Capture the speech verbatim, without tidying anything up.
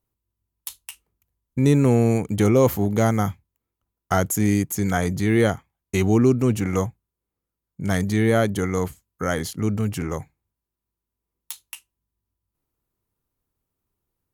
Nínú jọ̀lọ́ọ̀fù Ghana àti ti Nàìjíríà, èwo ló dùn jùlọ? Nigeria jollof rice ló dùn jùlọ.